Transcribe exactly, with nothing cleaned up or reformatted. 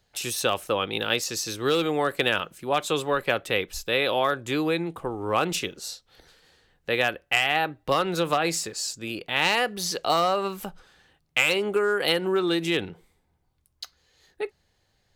yourself, though. I mean, ISIS has really been working out. If you watch those workout tapes, they are doing crunches. They got ab buns of ISIS, the abs of anger and religion.